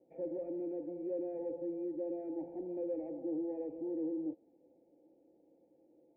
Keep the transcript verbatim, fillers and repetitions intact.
أشهد أن نبينا وسيدنا محمدا عبده ورسوله المصطفى